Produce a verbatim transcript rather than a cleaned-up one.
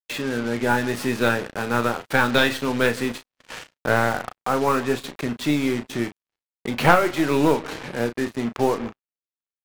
And again, this is a another foundational message. Uh, I want to just continue to encourage you to look at this important